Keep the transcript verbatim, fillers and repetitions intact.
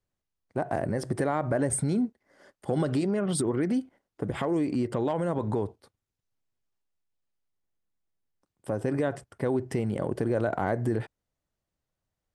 لا، ناس بتلعب بقالها سنين، فهم جيمرز اوريدي، فبيحاولوا يطلعوا منها بجات، فترجع تتكود تاني او ترجع لا اعدل.